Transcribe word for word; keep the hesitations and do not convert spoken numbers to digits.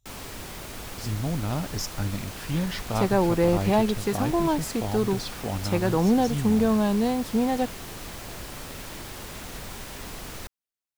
Simona ist eine in vielen Sprachen 제가 올해 대학 입시에 성공할 수 있도록 제가 너무나도 존경하는 김이나 작